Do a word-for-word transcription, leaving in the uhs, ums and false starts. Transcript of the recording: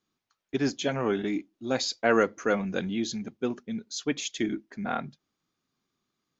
It is generally less error-prone than using the built-in switch to command.